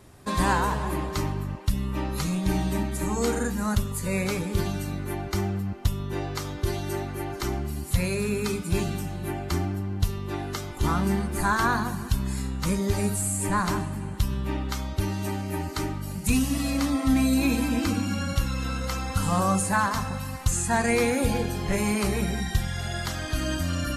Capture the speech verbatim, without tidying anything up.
Intorno a te vedi quanta bellezza, dimmi cosa sarebbe